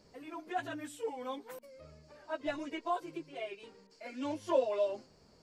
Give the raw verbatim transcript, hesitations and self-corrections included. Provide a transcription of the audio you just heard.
E lì non piace a nessuno. Abbiamo i depositi pieni. E non solo.